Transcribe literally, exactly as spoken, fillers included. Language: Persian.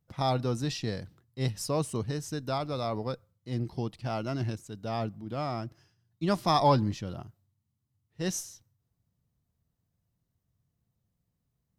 پردازش احساس و حس درد و در واقع انکود کردن حس درد بودن، اینا فعال می شدن. حس